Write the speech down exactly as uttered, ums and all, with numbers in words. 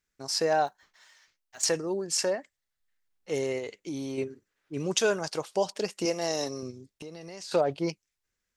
no sea hacer dulce. eh, y, y muchos de nuestros postres tienen, tienen eso aquí.